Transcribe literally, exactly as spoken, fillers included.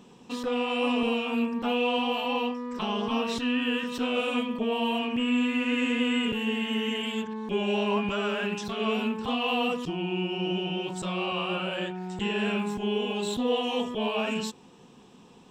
圣道它是真光明，我们称它主宰，天父所欢喜。